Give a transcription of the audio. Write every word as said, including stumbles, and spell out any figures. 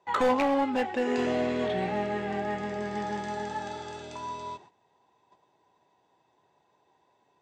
come bere.